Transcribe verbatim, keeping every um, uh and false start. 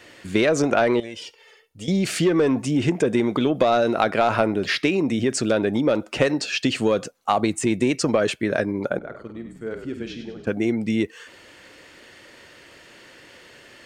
Wer sind eigentlich die Firmen, die hinter dem globalen Agrarhandel stehen, die hierzulande niemand kennt? Stichwort A B C D zum Beispiel, ein, ein Akronym für vier verschiedene Unternehmen, die